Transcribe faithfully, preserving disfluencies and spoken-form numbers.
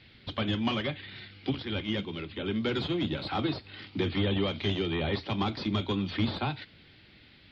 España en Málaga, puse la guía comercial en verso y ya sabes, decía yo aquello de a esta máxima concisa...